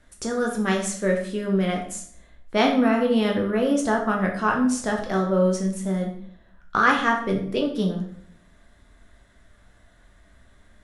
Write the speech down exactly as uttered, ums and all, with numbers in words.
still as mice for a few minutes. Then Raggedy Ann raised up on her cotton-stuffed elbows and said, "I have been thinking."